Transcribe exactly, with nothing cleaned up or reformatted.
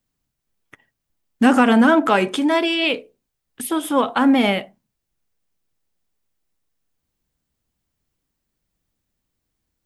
だからなんかいきなり、そうそう、雨、